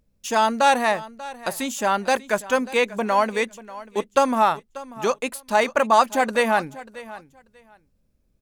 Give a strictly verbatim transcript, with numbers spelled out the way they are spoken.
ਸ਼ਾਨਦਾਰ ਹੈ! ਅਸੀਂ ਸ਼ਾਨਦਾਰ ਕਸਟਮ ਕੇਕ ਬਣਾਉਣ ਵਿੱਚ ਉੱਤਮ ਹਾਂ ਜੋ ਇੱਕ ਸਥਾਈ ਪ੍ਰਭਾਵ ਛੱਡਦੇ ਹਨ।